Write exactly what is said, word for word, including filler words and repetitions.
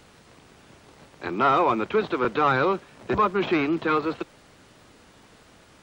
And now, on the twist of a dial, the robot machine tells us the